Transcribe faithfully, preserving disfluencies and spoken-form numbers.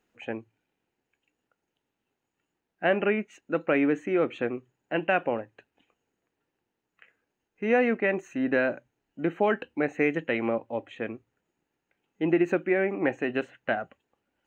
option and reach the privacy option and tap on it. Here you can see the default message timer option in the disappearing messages tab.